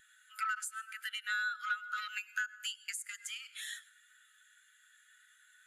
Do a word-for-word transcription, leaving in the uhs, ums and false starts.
kelaksan kita dina ulang tahun Neng Tati S K J.